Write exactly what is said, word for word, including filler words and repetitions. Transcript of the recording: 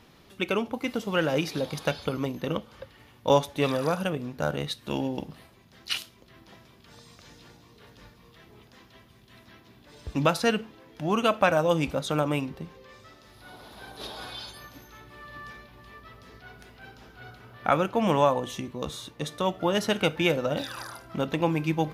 explicaré un poquito sobre la isla que está actualmente, ¿no? Hostia, me va a reventar esto. Va a ser purga paradójica solamente. A ver cómo lo hago, chicos. Esto puede ser que pierda, ¿eh? No tengo mi equipo